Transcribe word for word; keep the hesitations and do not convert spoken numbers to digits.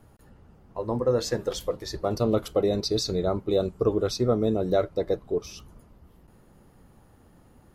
El nombre de centres participants en l'experiència s'anirà ampliant progressivament al llarg d'aquest curs.